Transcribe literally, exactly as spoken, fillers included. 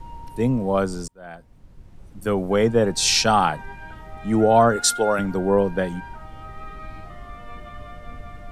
Thing was is that the way that it's shot, you are exploring the world that you